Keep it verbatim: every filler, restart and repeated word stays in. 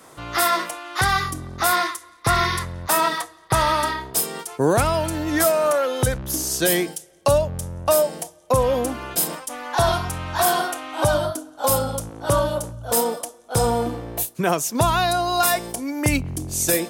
Round your lips say oh, oh, oh. Oh, oh, oh, oh, oh, oh, oh. Now smile like me, say